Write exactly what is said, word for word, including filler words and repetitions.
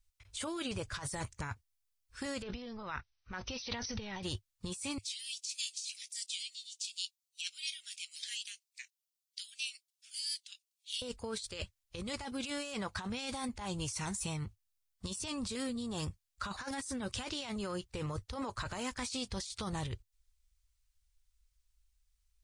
勝利で飾った。風デビュー後は負け知らずであり、にせんじゅういちねんしがつじゅうににちに敗れるまで無敗だった。同年、風と並行して エヌダブリューエー の加盟団体に参戦。にせんじゅうにねん、カハガスのキャリアにおいて最も輝かしい年となる。